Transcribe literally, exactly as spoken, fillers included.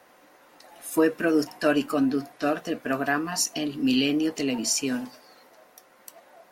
Fue productor y conductor de programas en Milenio Televisión.